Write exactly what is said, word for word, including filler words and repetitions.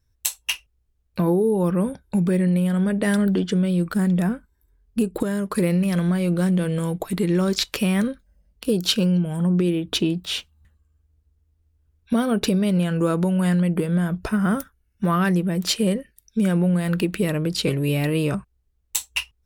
Awuro obedo nino ma dano ducu me Uganda gikwero kwede nino ma Uganda onongo kwede loc ken ki cing munu bedo i tic. Man otimme i nino dwe abongwen me dwe me apar mwaka alip acel mia abongwen ki pyera abicel wiye aryo.